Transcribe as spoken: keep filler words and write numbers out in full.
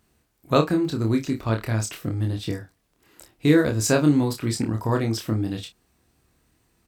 Welcome to the weekly podcast from Minute Year. Here are the seven most recent recordings from Minute.